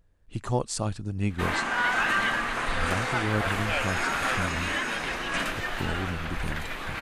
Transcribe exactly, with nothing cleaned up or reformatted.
He caught sight of the negroes, and without a word having passed between them, the poor woman began to cry.